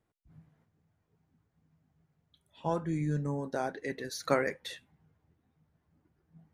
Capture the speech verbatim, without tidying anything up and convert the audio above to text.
How do you know that it is correct?